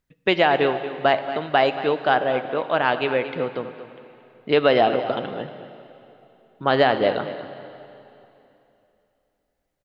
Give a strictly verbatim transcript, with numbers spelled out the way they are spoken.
पे जा रहे हो, बाइ, तुम बाइक पे हो, कार राइड पे हो और आगे बैठे हो तुम, ये बजा लो कानों में, मजा आ जाएगा।